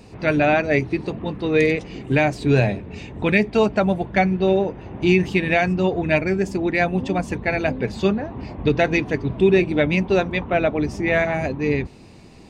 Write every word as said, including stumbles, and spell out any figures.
trasladar a distintos puntos de las ciudades. Con esto estamos buscando ir generando una red de seguridad mucho más cercana a las personas, dotar de infraestructura y equipamiento también para la policía de